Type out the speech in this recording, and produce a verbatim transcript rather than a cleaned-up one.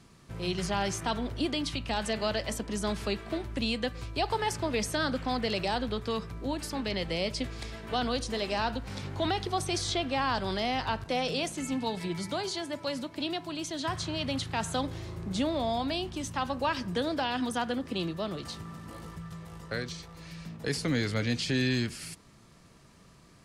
Eles já estavam identificados e agora essa prisão foi cumprida. E eu começo conversando com o delegado, o doutor Hudson Benedetti. Boa noite, delegado. Como é que vocês chegaram, né, até esses envolvidos? Dois dias depois do crime, a polícia já tinha a identificação de um homem que estava guardando a arma usada no crime. Boa noite. É isso mesmo. A gente